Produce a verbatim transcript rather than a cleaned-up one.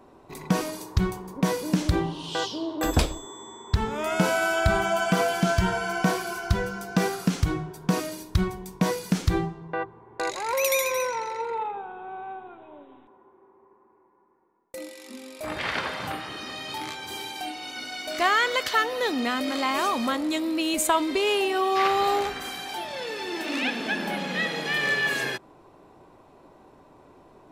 ครั้งหนึ่งนานมาแล้วมันยังมีซอมบี้อยู่